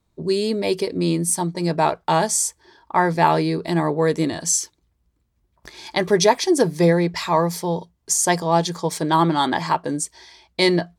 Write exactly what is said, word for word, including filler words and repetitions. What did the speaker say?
we make it mean something about us, our value, and our worthiness. And projection is a very powerful psychological phenomenon that happens in